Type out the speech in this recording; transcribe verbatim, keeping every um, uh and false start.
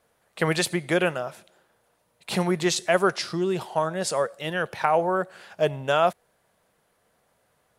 Can we just be good enough? Can we just ever truly harness our inner power enough